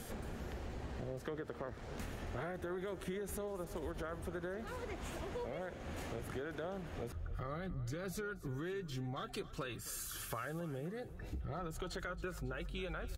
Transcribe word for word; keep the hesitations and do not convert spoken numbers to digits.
Well, let's go get the car. All right, there we go. Kia Soul. That's what we're driving for the day. Oh, that's so cool. All right, let's get it done. Let's... All right, Desert Ridge Marketplace. Finally made it. All right, let's go check out this Nike and Ice.